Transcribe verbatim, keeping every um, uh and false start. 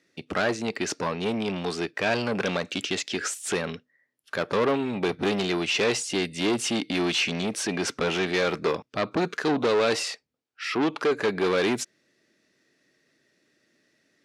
и праздник исполнением музыкально-драматических сцен, в котором бы приняли участие дети и ученицы госпожи Виардо. Попытка удалась. Шутка, как говорится,